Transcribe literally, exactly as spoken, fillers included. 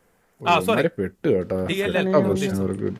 പെട്ട് കേട്ടോ.